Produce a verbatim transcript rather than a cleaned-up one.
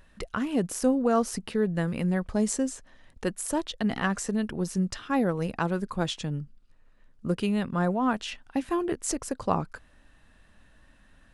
I had so well secured them in their places that such an accident was entirely out of the question. Looking at my watch, I found it six o'clock.